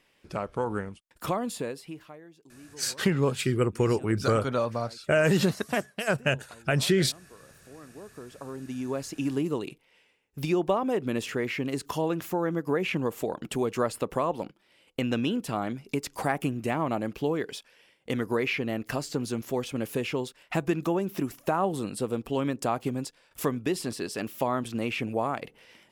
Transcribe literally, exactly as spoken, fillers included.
type programs. Carnes says he hires legal what she's got to put up with. Is that good or bad? Uh, and she's foreign workers are in the U S illegally. The Obama administration is calling for immigration reform to address the problem. In the meantime, it's cracking down on employers. Immigration and customs enforcement officials have been going through thousands of employment documents from businesses and farms nationwide.